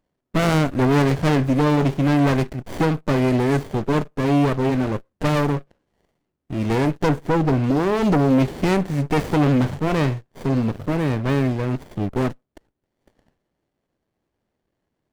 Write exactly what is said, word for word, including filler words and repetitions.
Pa, le voy a dejar el video original en la descripción para que le den soporte ahí, apoyen a los cabros y le den todo el flow del mundo, pues, mi gente, si ustedes son los mejores, son los mejores, vayan y le den soporte.